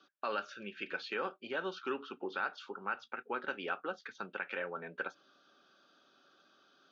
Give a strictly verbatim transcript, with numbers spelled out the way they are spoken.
A l'escenificació hi ha dos grups oposats formats per quatre diables que s'entrecreuen entre si.